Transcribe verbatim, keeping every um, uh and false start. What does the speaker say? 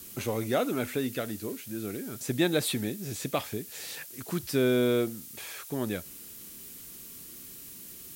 Je regarde McFly et Carlito, je suis désolé. C'est bien de l'assumer, c'est, c'est parfait. Écoute, euh, comment dire ?